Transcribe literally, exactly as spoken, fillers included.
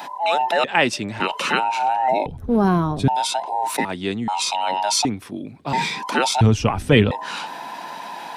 爱情好，哇哦，真的是无法言语形容的幸福啊！太适合耍废了。